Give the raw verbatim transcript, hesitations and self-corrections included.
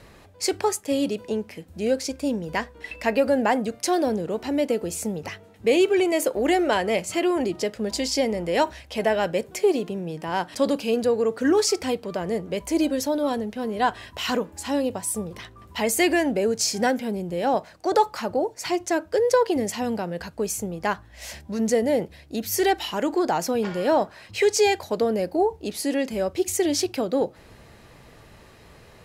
슈퍼스테이 립 잉크 뉴욕시티입니다. 가격은 만 육천 원으로 판매되고 있습니다. 메이블린에서 오랜만에 새로운 립 제품을 출시했는데요. 게다가 매트 립입니다. 저도 개인적으로 글로시 타입보다는 매트 립을 선호하는 편이라 바로 사용해봤습니다. 발색은 매우 진한 편인데요. 꾸덕하고 살짝 끈적이는 사용감을 갖고 있습니다. 문제는 입술에 바르고 나서인데요. 휴지에 걷어내고 입술을 대어 픽스를 시켜도